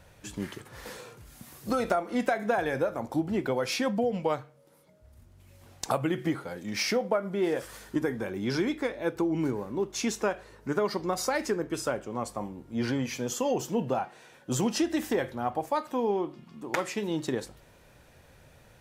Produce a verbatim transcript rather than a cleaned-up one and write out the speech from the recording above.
Ну и там и так далее, да, там клубника вообще бомба. Облепиха еще бомбее и так далее. Ежевика это уныло. Ну, чисто для того, чтобы на сайте написать, у нас там ежевичный соус, ну да, звучит эффектно, а по факту вообще не интересно.